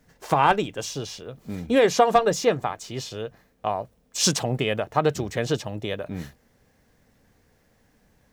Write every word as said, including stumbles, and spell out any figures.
法理的事实。嗯，因为双方的宪法其实啊、呃、是重叠的，它的主权是重叠的。嗯。